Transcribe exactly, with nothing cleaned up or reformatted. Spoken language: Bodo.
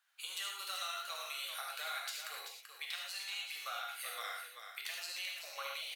हिनजाव गोदाना गावनि आगदा आथिंखौ बिथांजोनि बिमा एबा बिथांजोनि फंबायनि